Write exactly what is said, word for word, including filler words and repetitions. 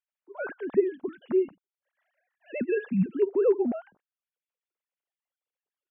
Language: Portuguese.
Quantas vezes por aqui? Sempre assim, procura alguma.